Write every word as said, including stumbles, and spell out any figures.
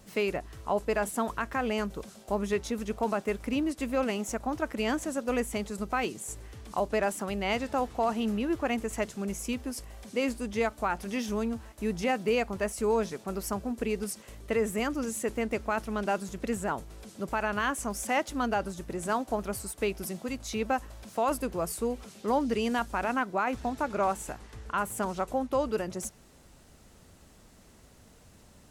feira a Operação Acalento, com o objetivo de combater crimes de violência contra crianças e adolescentes no país. A operação inédita ocorre em mil e quarenta e sete municípios desde o dia quatro de junho e o dia D acontece hoje, quando são cumpridos trezentos e setenta e quatro mandados de prisão. No Paraná, são sete mandados de prisão contra suspeitos em Curitiba, Foz do Iguaçu, Londrina, Paranaguá e Ponta Grossa. A ação já contou durante esse